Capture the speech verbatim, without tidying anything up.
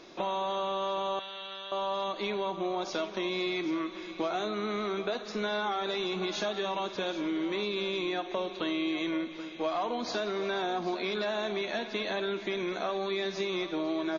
وهو سقيم وأنبتنا عليه شجرة من يقطين وأرسلناه إلى مائة ألف أو يزيدون